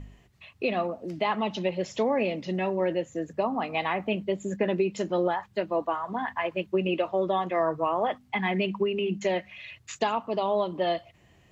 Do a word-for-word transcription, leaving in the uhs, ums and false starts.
you know, that much of a historian to know where this is going. And I think this is going to be to the left of Obama. I think we need to hold on to our wallet. And I think we need to stop with all of the